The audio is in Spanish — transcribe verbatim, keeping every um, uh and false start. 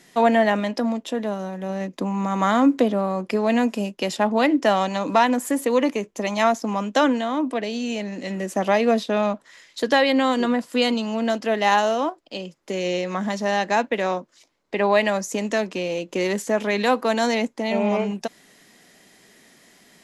Bueno, lamento mucho lo, lo de tu mamá, pero qué bueno que, que hayas vuelto. No, va, no sé, seguro que extrañabas un montón, ¿no? Por ahí el, el desarraigo, yo, yo todavía no, no me fui a ningún otro lado, este, más allá de acá, pero, pero bueno, siento que, que debe ser re loco, ¿no? Debes tener un Eh, montón.